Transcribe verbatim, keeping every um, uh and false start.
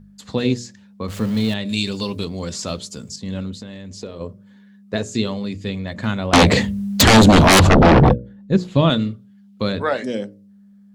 place. But for me, I need a little bit more substance. You know what I'm saying? So that's the only thing that kind of like turns me off a little bit. It's fun, but right. Yeah.